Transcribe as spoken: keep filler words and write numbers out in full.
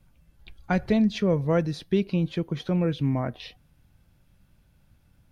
I tend to avoid speaking to customers much.